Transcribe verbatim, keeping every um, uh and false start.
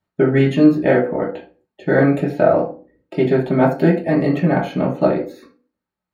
The region's airport, Turin-Caselle, caters domestic and international flights.